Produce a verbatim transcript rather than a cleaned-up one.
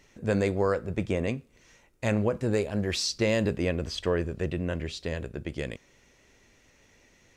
than they were at the beginning? And what do they understand at the end of the story that they didn't understand at the beginning?